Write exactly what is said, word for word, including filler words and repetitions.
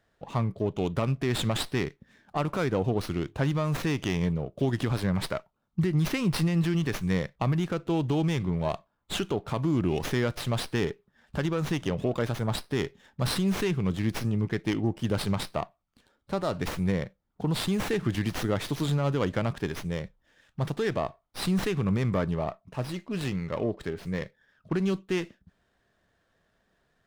犯行と断定しまして、アルカイダを保護するタリバン政権への攻撃を始めました。で、にせんいちねん中にですね、アメリカと同盟軍は首都カブールを制圧しまして、タリバン政権を崩壊させまして、まあ、新政府の樹立に向けて動き出しました。ただですね、この新政府樹立が一筋縄ではいかなくてですね、まあ、例えば、新政府のメンバーにはタジク人が多くてですね、これによって、